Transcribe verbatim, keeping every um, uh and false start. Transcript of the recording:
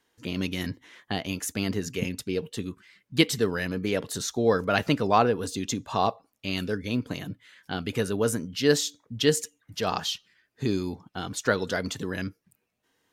game again uh, and expand his game to be able to get to the rim and be able to score. But I think a lot of it was due to Pop and their game plan uh, because it wasn't just just Josh who um, struggled driving to the rim.